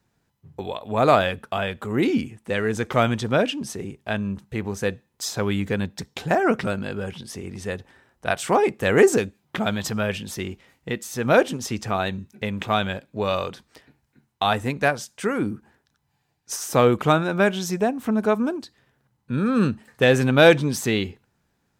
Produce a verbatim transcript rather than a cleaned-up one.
Well, I I agree. There is a climate emergency. And people said, so are you going to declare a climate emergency? And he said, that's right, there is a climate emergency. It's emergency time in climate world. I think that's true. So climate emergency then from the government? Hmm, there's an emergency.